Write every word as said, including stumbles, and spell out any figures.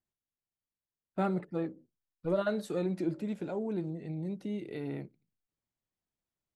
فاهمك. طيب طب انا عندي سؤال. انت قلت لي في الاول ان ان انت آه،